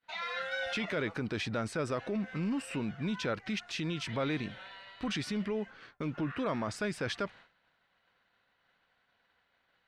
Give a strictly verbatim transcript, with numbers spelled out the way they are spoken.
Cei care cântă și dansează acum nu sunt nici artiști și nici balerini. Pur și simplu, în cultura Masai se așteaptă